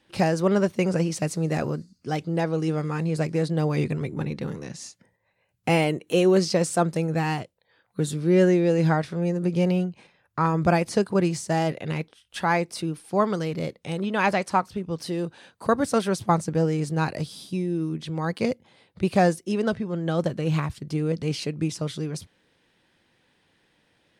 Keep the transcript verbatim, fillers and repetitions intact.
Because one of the things that he said to me that would like never leave my mind, he was like, there's no way you're going to make money doing this. And it was just something that was really, really hard for me in the beginning. Um, but I took what he said and I tried to formulate it. And, you know, as I talk to people too, corporate social responsibility is not a huge market because even though people know that they have to do it, they should be socially responsible.